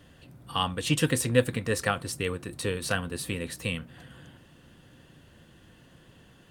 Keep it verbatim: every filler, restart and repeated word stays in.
Um, but she took a significant discount to stay with the, to sign with this Phoenix team.